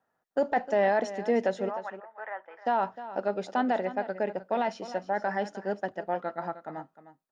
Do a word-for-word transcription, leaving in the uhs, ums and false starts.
Õpetaja ja arsti töötasu loomulikult võrrelda ei saa, aga kui standardid väga kõrged pole, siis saab väga hästi ka õpetaja palgaga hakkama.